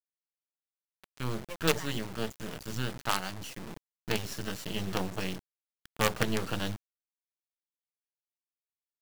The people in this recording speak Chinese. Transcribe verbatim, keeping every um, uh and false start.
就各自有各自的，只是打篮球类似的运动会和朋友可能